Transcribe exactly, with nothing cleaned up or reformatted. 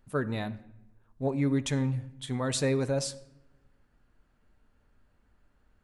Ferdinand, won't you return to Marseille with us?